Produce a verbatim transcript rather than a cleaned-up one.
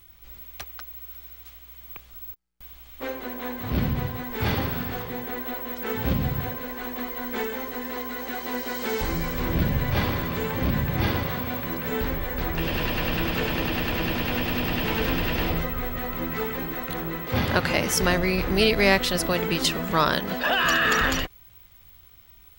Okay, so my re immediate reaction is going to be to run.